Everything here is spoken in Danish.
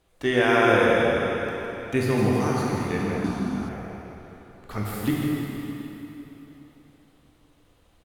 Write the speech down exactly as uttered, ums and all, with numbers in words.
Det er, det er sådan nogle moralske dilemmaer. Konflikt